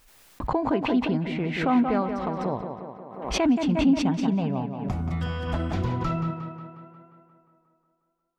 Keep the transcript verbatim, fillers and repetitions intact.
工会批评是双标操作。下面请听详细内容。